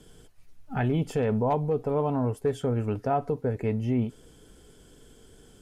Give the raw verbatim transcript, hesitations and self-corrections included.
Alice e Bob trovano lo stesso risultato perché G